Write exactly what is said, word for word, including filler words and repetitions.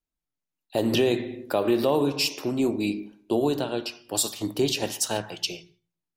Андрей Гаврилович түүний үгийг дуугүй дагаж бусад хэнтэй ч харилцаагаа байжээ.